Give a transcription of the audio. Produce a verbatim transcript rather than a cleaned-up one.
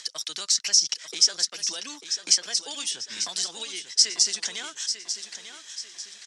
orthodoxe classique. Et il ne s'adresse pas du tout à nous, il s'adresse aux Russes, en disant, vous voyez, ces Ukrainiens,